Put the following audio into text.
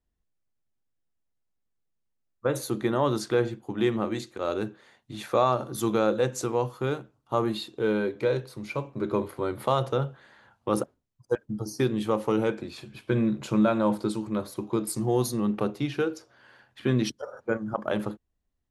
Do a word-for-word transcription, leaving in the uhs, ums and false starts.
Weißt du, genau das gleiche Problem habe ich gerade. Ich war sogar letzte Woche, habe ich äh, Geld zum Shoppen bekommen von meinem Vater, was selten passiert und ich war voll happy. Ich, ich bin schon lange auf der Suche nach so kurzen Hosen und ein paar T-Shirts. Ich bin in die Stadt gegangen, habe einfach